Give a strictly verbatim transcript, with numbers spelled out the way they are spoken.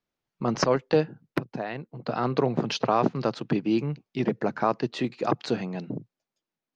Man sollte Parteien unter Androhung von Strafen dazu bewegen, ihre Plakate zügig abzuhängen.